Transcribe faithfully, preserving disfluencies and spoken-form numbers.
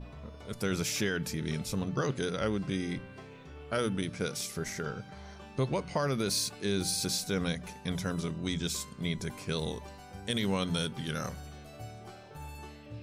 if there's a shared T V and someone broke it, I would be, I would be pissed for sure. But what part of this is systemic in terms of we just need to kill anyone that, you know,